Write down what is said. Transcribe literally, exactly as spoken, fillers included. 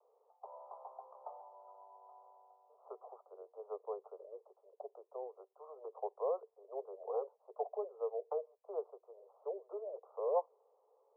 Il se trouve que le développement économique est une compétence de Toulouse Métropole et non des moindres. C'est pourquoi nous avons invité à cette émission Dominique Faure,